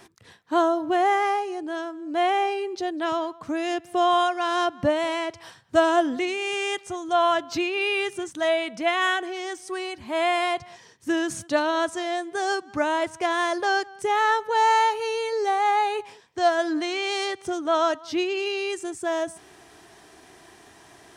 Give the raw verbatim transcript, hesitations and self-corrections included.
Away in the manger, no crib for a bed, the little Lord Jesus laid down his sweet head. The stars in the bright sky looked down where he lay. The little Lord Jesus says,